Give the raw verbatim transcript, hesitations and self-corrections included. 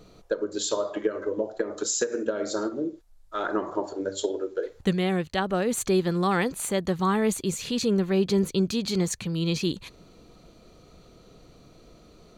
that we've decided to go into a lockdown for seven days only. Uh, and I'm confident that's all it'll be. The Mayor of Dubbo, Stephen Lawrence, said the virus is hitting the region's Indigenous community.